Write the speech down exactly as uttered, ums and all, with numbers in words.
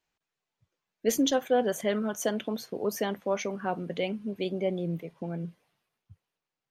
Wissenschaftler des Helmholtz-Zentrums für Ozeanforschung haben Bedenken wegen der Nebenwirkungen.